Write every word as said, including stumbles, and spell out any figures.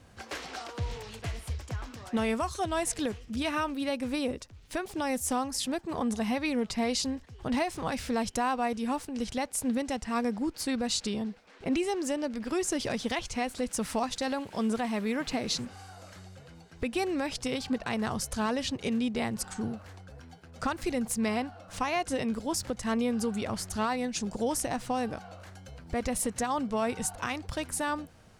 Neue Woche, neues Glück. Wir haben wieder gewählt. Fünf neue Songs schmücken unsere Heavy Rotation und helfen euch vielleicht dabei, die hoffentlich letzten Wintertage gut zu überstehen. In diesem Sinne begrüße ich euch recht herzlich zur Vorstellung unserer Heavy Rotation. Beginnen möchte ich mit einer australischen Indie-Dance-Crew. Confidence Man feierte in Großbritannien sowie Australien schon große Erfolge. Better Sit Down Boy ist einprägsam,